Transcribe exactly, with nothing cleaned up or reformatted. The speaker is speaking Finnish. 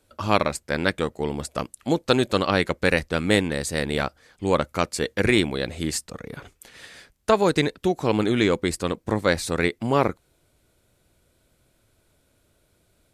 harrastajan näkökulmasta, mutta nyt on aika perehtyä menneeseen ja luoda katse riimujen historiaan. Tavoitin Tukholman yliopiston professori Mark